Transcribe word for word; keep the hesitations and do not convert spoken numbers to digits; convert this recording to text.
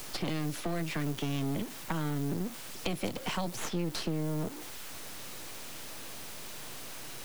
to for drinking, um, if it helps you to